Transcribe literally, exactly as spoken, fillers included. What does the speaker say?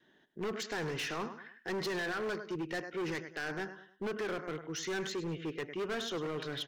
No obstant això, en general l'activitat projectada no té repercussions significatives sobre els